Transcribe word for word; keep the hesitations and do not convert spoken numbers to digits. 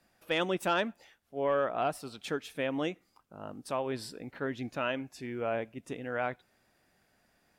family time for us as a church family. Um, it's always an encouraging time to uh, get to interact